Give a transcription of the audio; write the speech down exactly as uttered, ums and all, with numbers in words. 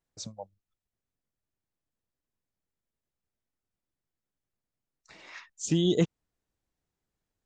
hace un momento. Sí,